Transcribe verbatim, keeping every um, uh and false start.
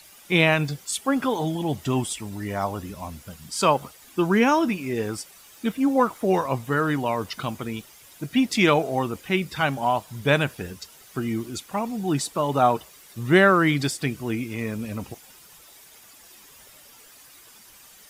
and sprinkle a little dose of reality on things. So the reality is, if you work for a very large company, the P T O or the paid time off benefit for you is probably spelled out very distinctly in an employee.